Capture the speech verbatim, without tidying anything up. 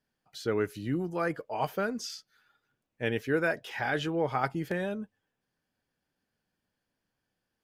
So if you like offense, and if you're that casual hockey fan,